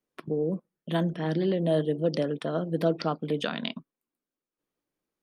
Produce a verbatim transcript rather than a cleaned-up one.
Po run parallel in a river delta without properly joining.